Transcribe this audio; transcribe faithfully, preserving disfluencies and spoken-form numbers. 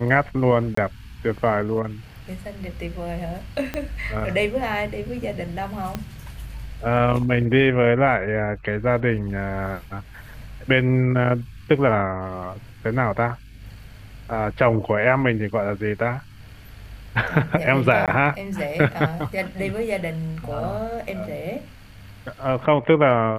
Ngắt luôn, đẹp tuyệt vời luôn. Cây xanh đẹp tuyệt vời hả? À. Rồi đi với ai? Đi với gia đình đông không? À, mình đi với lại à, cái gia đình à, bên à, tức là thế nào ta? À, chồng của em mình thì gọi là gì ta? Dạ Em em rể chồng ha? em rể à, gia- đi với gia đình của em À, rể. à, không, tức là